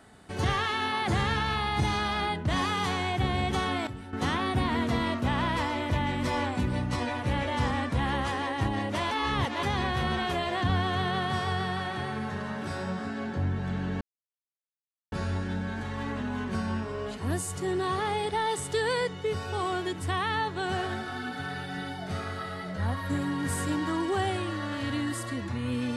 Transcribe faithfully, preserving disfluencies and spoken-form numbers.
Just tonight I stood before the tavern. Nothing seemed the way it used to be.